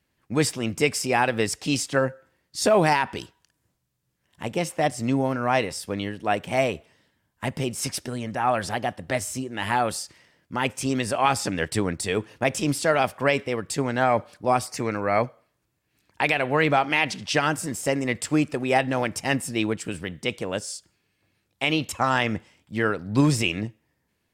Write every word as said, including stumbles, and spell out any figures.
whistling Dixie out of his keister. So happy. I guess that's new owneritis when you're like, hey, I paid six billion dollars. I got the best seat in the house. My team is awesome. They're two and two. My team started off great. They were two and oh, lost two in a row. I got to worry about Magic Johnson sending a tweet that we had no intensity, which was ridiculous. Anytime you're losing,